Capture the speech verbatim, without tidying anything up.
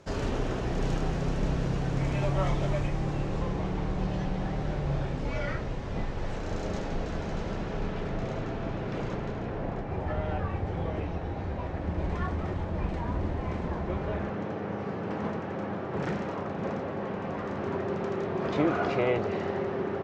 Cute kid.